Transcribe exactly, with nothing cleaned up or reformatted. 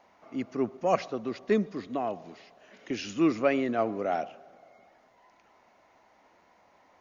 e proposta dos tempos novos que Jesus vem inaugurar.